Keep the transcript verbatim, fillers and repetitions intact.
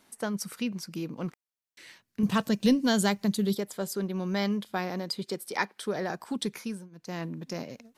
dann zufrieden zu geben. Und Patrick Lindner sagt natürlich jetzt was so in dem Moment, weil er natürlich jetzt die aktuelle akute Krise mit der, mit der